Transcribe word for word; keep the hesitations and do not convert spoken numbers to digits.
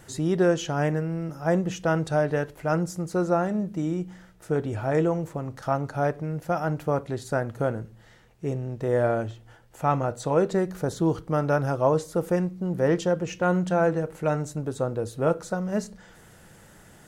Biozide scheinen ein Bestandteil der Pflanzen zu sein, die für die Heilung von Krankheiten verantwortlich sein können. In der Pharmazeutik versucht man dann herauszufinden, welcher Bestandteil der Pflanzen besonders wirksam ist.